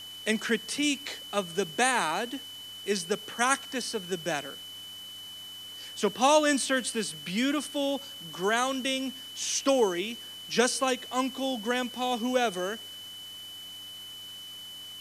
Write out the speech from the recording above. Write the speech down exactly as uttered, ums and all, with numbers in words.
And critique of the bad is the practice of the better. So Paul inserts this beautiful, grounding story, just like uncle, grandpa, whoever,